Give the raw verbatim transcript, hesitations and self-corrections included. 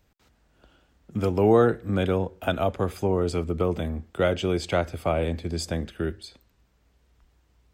The lower, middle, and upper floors of the building gradually stratify into distinct groups.